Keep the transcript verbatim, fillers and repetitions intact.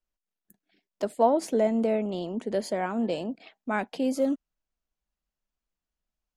The falls lend their name to the surrounding Marquesan